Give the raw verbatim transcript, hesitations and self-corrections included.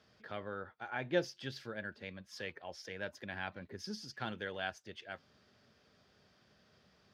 cover. I guess just for entertainment's sake, I'll say that's going to happen because this is kind of their last ditch effort.